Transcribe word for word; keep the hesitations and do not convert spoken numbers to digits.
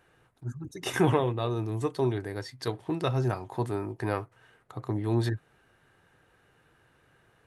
솔직히 말하면 나는 눈썹 정리를 내가 직접 혼자 하진 않거든. 그냥 가끔 미용실